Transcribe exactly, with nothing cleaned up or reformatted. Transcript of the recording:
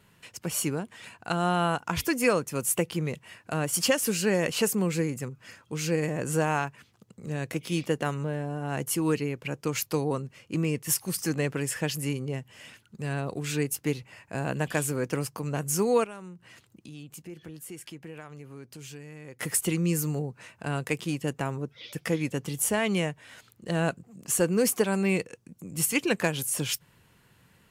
Спасибо. А, а что делать вот с такими? А, сейчас уже, сейчас мы уже видим, уже за какие-то там э, теории про то, что он имеет искусственное происхождение, э, уже теперь э, наказывают Роскомнадзором, и теперь полицейские приравнивают уже к экстремизму э, какие-то там вот ковид-отрицания. Э, с одной стороны, действительно кажется, что